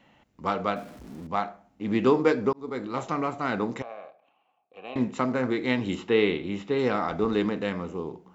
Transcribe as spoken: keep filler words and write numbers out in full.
But but but if you don't back don't go back. Last time last time I don't care. And then sometimes weekend he stay he stay ah I don't limit them also.